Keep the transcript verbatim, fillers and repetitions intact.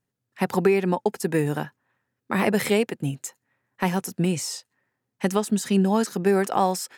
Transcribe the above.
Hij probeerde me op te beuren, maar hij begreep het niet. Hij had het mis. Het was misschien nooit gebeurd als